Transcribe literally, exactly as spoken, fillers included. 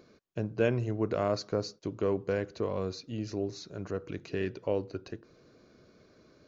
And then he would ask us to go back to our easels and replicate all the techniques.